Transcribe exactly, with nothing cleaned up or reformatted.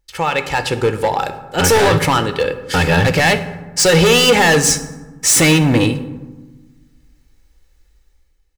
try to catch a good vibe. That's okay. all I'm trying to do. Okay. Okay? So he has seen me